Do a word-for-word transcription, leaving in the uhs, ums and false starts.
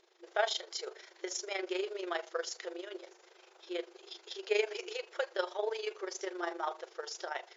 confession to. This man gave me my first communion. He had, he gave me, he put the Holy Eucharist in my mouth the first time.